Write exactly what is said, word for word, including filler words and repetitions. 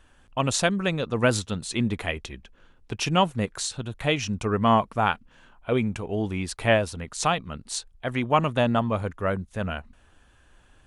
On assembling at the residence indicated, the chinovniks had occasion to remark that, owing to all these cares and excitements, every one of their number had grown thinner.